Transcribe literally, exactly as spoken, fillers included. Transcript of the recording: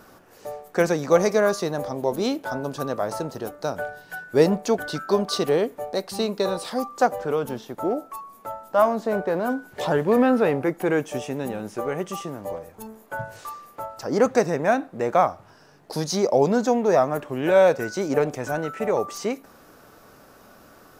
그래서 이걸 해결할 수 있는 방법이 방금 전에 말씀드렸던 왼쪽 뒤꿈치를 백스윙 때는 살짝 들어주시고 다운스윙 때는 밟으면서 임팩트를 주시는 연습을 해주시는 거예요. 자, 이렇게 되면 내가 굳이 어느 정도 양을 돌려야 되지 이런 계산이 필요 없이